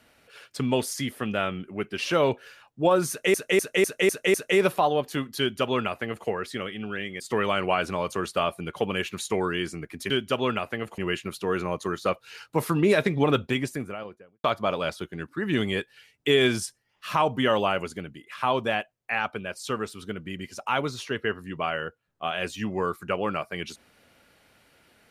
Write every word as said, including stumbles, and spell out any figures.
to most see from them with the show was a, a, a, a, a, a the follow-up to, to Double or Nothing, of course, you know, in ring and storyline wise and all that sort of stuff, and the culmination of stories and the continued Double or Nothing of continuation of stories and all that sort of stuff. But for me, I think one of the biggest things that I looked at, we talked about it last week when you're previewing it, is how B R Live was going to be, how that app and that service was going to be, because I was a straight pay-per-view buyer, uh, as you were for Double or Nothing. It just